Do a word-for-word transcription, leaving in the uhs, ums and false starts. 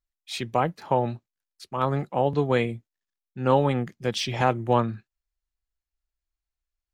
She biked home, smiling all the way, knowing that she had won.